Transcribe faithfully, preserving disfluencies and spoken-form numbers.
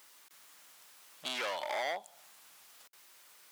有